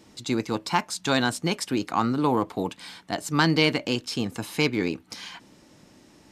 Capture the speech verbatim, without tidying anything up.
to do with your tax, join us next week on The Law Report. That's Monday, the eighteenth of February.